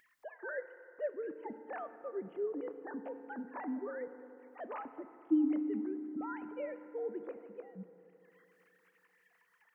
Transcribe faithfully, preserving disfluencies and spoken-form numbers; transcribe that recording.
Root itself for a Julius simple unkind words. I lost its key-misted roots. My hair's full begin again.